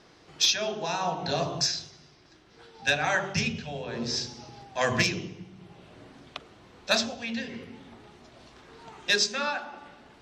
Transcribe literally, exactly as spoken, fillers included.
show wild ducks that our decoys are real. That's what we do. It's not